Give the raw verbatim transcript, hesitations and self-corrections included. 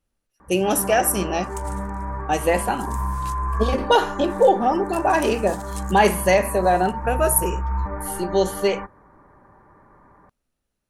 Tem umas que é assim, né? Mas essa não. Empa- Empurrando com a barriga. Mas essa eu garanto para você. Se você